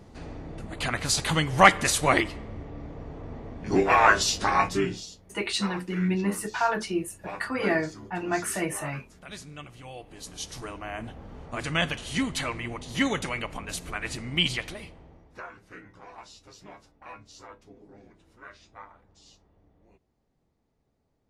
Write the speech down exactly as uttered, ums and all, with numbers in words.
The Mechanicus are coming right this way! You are starters! Jurisdiction of the municipalities of Kuyo and Magsaysay. That is none of your business, Drillman. I demand that you tell me what you are doing upon this planet immediately. Delphin Glass does not answer to rude fleshbags.